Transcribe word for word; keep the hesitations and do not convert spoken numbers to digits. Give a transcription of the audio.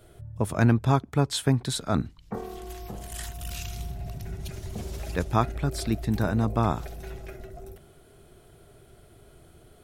Auf einem Parkplatz fängt es an. Der Parkplatz liegt hinter einer Bar.